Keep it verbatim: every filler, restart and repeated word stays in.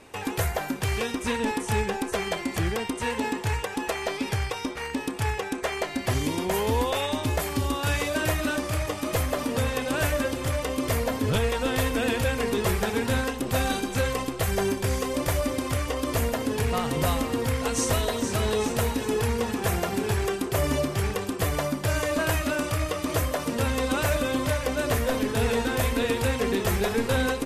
Dun,